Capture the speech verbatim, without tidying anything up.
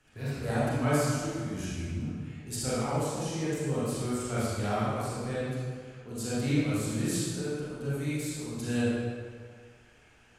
Er hat die meisten Stücke geschrieben, ist dann ausgeschieden vor zwölf, dreizehn Jahren aus der Band und seitdem als Solist unterwegs und äh,